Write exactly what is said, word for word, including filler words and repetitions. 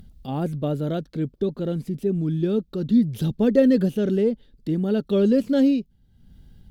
आज बाजारात क्रिप्टोकरन्सीचे मूल्य कधी झपाट्याने घसरले ते मला कळलेच नाही.